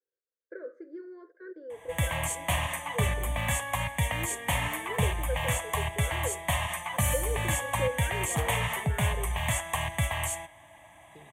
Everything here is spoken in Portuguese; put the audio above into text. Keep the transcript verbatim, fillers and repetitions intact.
Pronto, seguir um outro caminho.